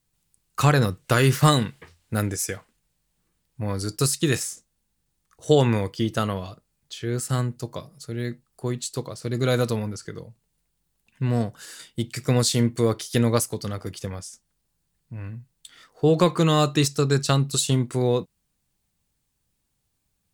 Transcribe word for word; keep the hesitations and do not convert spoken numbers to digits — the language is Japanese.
彼の大ファンなんですよ。もうずっと好きです。ホームを聞いたのは中さんとかそれ高いちとかそれぐらいだと思うんですけど、もう一曲も新譜は聞き逃すことなく来てます。うん。邦楽のアーティストでちゃんと新譜を